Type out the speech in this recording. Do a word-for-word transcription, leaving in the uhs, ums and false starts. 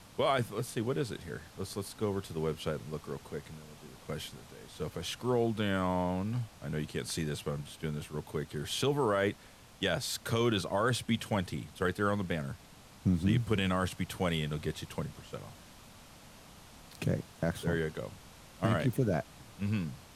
Well, I, let's see. What is it here? Let's let's go over to the website and look real quick, and then we'll do the question of the day. So if I scroll down, I know you can't see this, but I'm just doing this real quick here. Silverite, yes, code is R S B twenty. It's right there on the banner. Mm-hmm. So you put in R S B twenty, and it'll get you twenty percent off. Okay, excellent. There you go. All Thank right. you for that. Mm-hmm.